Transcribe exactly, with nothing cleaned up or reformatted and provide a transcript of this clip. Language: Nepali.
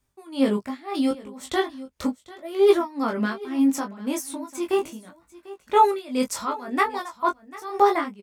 उनीहरू कहाँ यो टोस्टर थुप्रै रङहरूमा पाइन्छ भन्ने सोचेकै थिइनँ र उनीहरूले छ भन्दा मलाई अचम्भ लाग्यो।